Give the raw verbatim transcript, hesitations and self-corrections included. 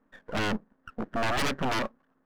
uh, намалянето на